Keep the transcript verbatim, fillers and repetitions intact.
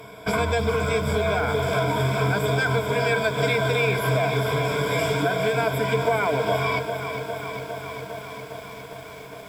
Надо грузить сюда. На судах примерно три триста на двенадцати палубах.